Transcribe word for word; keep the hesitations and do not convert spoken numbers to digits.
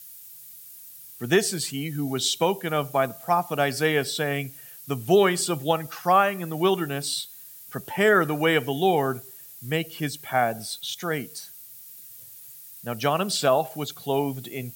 For this is he who was spoken of by the prophet Isaiah, saying, the voice of one crying in the wilderness, prepare the way of the Lord, make his paths straight. Now John himself was clothed in